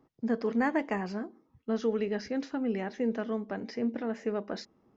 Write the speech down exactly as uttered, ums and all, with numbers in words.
De tornada a casa, les obligacions familiars interrompen sempre la seva passió.